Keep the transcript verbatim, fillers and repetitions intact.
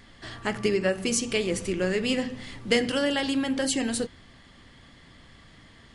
actividad física y estilo de vida. Dentro de la alimentación nosotros